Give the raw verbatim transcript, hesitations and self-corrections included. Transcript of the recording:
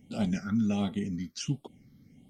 eine Anlage in die Zukunft.